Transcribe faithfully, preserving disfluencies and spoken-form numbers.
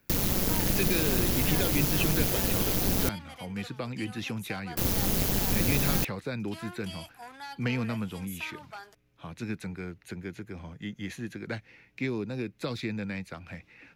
这个也提到原之兄在板桥的苦战，我们也是帮原之兄加油，因为他挑战罗志正哈，没有那么容易选。好，这个整个整个这个哈也也是这个，来给我那个赵先的那一张，嘿，